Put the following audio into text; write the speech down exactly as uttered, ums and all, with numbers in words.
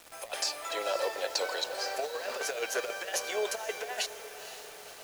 But do not open it till Christmas. Four episodes of the best Yuletide bash.